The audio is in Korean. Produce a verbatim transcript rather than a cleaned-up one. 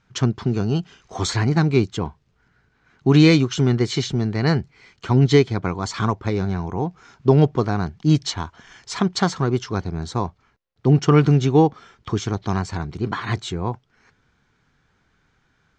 농촌 풍경이 고스란히 담겨 있죠. 우리의 육십 년대, 칠십 년대는 경제 개발과 산업화의 영향으로 농업보다는 이 차, 삼 차 산업이 추가되면서 농촌을 등지고 도시로 떠난 사람들이 많았지요.